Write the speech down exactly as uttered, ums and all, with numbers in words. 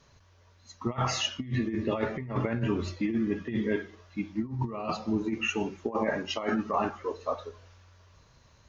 Scruggs spielte den Drei-Finger-Banjo-Stil, mit dem er die Bluegrass-Musik schon vorher entscheidend beeinflusst hatte.